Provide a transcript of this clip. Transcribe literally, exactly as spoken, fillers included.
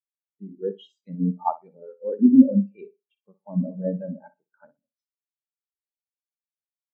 be rich, skinny, popular, or even own a cape to perform a random act of kindness.